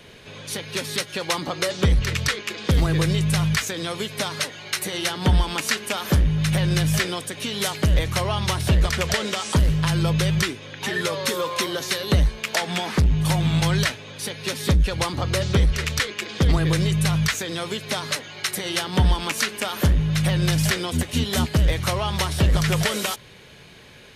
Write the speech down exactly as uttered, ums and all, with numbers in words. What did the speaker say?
Shake your, shake your bumper, baby. Muy bonita, señorita. Te llamo mamacita. Hennessy, no tequila. Eh, caramba, shake up your bunda. Hello, baby. Kilo, kilo, kilo, shele. Omo, homole. Shake your, shake your bumper, baby. Muy bonita, señorita. Te llamo mamacita. Hennessy, no tequila. Eh, caramba, shake up your bunda.